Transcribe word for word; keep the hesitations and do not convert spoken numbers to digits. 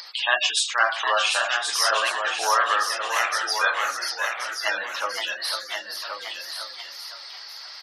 Cassius trapped Russia into selling the war of anti-weapons and intelligence.